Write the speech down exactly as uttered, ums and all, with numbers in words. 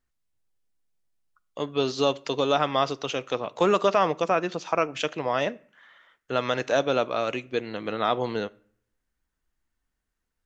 بالظبط، كل واحد معاه ستاشر قطعة، كل قطعة من القطعة دي بتتحرك بشكل معين. لما نتقابل ابقى اوريك بن... بنلعبهم.